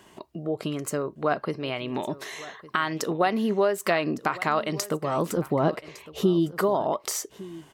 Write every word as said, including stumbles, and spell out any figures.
walking into work with me anymore. And when he was going back out into the world of work, he got